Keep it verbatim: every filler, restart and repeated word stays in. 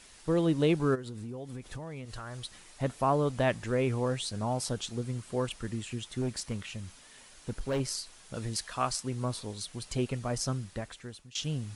Burly laborers of the old Victorian times had followed that dray horse and all such living force producers to extinction. The place of his costly muscles was taken by some dexterous machine.